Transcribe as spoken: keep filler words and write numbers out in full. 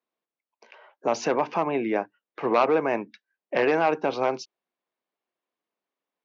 La seva família probablement eren artesans